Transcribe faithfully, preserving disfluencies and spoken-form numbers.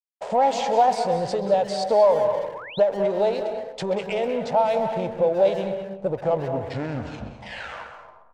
fresh lessons in that story that relate to an end-time people waiting for the coming of Jesus.